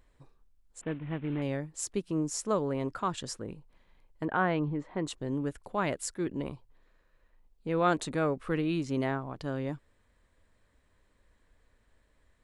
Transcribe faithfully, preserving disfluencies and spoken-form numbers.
said the heavy mayor, speaking slowly and cautiously, and eyeing his henchman with quiet scrutiny. "You want to go pretty easy now, I tell you."